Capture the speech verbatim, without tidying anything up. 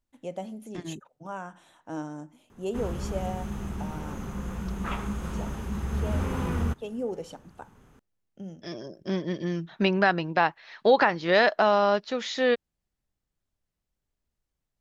也担心自己嗯穷啊，嗯、也有一些啊、怎么讲偏偏右的想法，嗯。嗯嗯嗯嗯，明白明白。我感觉呃，就是